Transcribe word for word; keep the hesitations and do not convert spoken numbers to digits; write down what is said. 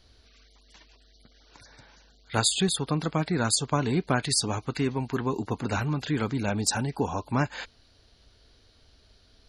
राष्ट्रिय स्वतन्त्र party राष्ट्रपाले party सभापति एवं पूर्व उप प्रधानमन्त्री रवि लामिछानेको हकमा